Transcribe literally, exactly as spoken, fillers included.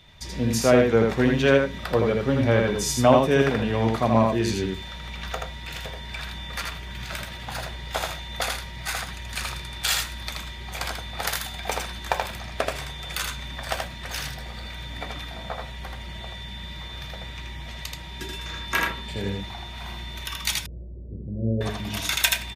inside the printing jet or the print head, it's melted and it will come off easily. Okay.